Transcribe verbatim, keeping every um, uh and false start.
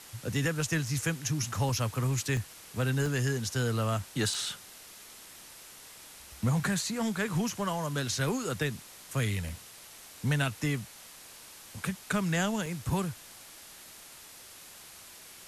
Og det er dem, der stiller de fem tusind kors op, kan du huske det? Var det nede ved Heden sted, eller hvad? Yes. Men hun kan sige, at hun kan ikke huske, hvornår hun har meldt sig ud af den forening. Men at det... Hun kan ikke komme nærmere ind på det.